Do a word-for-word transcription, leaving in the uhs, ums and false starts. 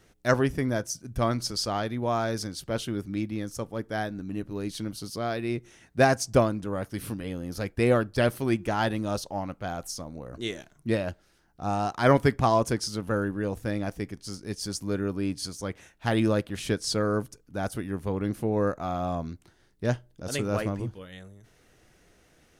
everything that's done society-wise, and especially with media and stuff like that, and the manipulation of society, that's done directly from aliens. Like, they are definitely guiding us on a path somewhere. Yeah. Yeah. Uh, I don't think politics is a very real thing. I think it's just, it's just literally, it's just like, how do you like your shit served? That's what you're voting for. Um, yeah. That's I think what, that's white people are aliens.